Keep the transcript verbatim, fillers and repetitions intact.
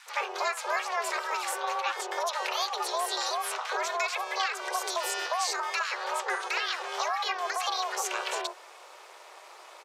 Опять можно на трамваях поиграть. Будем прыгать, веселиться, можем даже в пляс пуститься. Шатаем, сболтаем и утром быстрее пускать.